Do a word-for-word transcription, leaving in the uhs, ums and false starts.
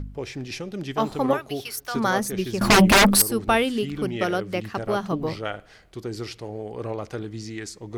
অসমৰ বিশিষ্ট মাছ বিশেষজ্ঞক ছুপাৰ লীগ ফুটবলত দেখা পোৱা হ'ব।